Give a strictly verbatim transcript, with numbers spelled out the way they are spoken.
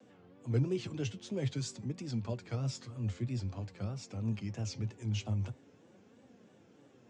Und wenn du mich unterstützen möchtest mit diesem Podcast und für diesen Podcast, dann geht das mit Instant